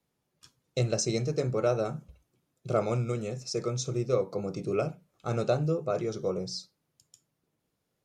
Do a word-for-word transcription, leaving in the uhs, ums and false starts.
En la siguiente temporada, Ramón Núñez se consolidó como titular, anotando varios goles.